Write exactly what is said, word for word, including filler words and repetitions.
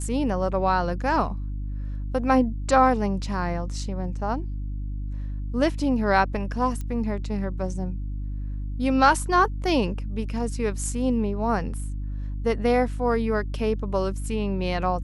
seen a little while ago. But my darling child," she went on, lifting her up and clasping her to her bosom, "you must not think, because you have seen me once, that therefore you are capable of seeing me at all